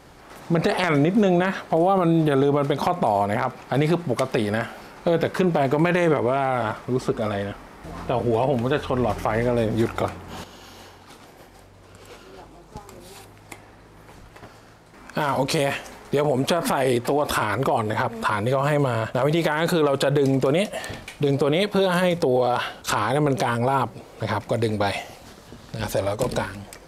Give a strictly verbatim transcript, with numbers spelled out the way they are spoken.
มันจะแอนนิดนึงนะเพราะว่ามันอย่าลืมมันเป็นข้อต่อนะครับอันนี้คือปกตินะเออแต่ขึ้นไปก็ไม่ได้แบบว่ารู้สึกอะไรนะแต่หัวผมมันจะชนหลอดไฟก็เลยหยุดก่อนอ่าโอเคเดี๋ยวผมจะใส่ตัวฐานก่อนนะครับฐานที่เขาให้มานะวิธีการก็คือเราจะดึงตัวนี้ดึงตัวนี้เพื่อให้ตัวขาเนี่ยมันกลางราบนะครับก็ดึงไปนะเสร็จแล้วก็กาง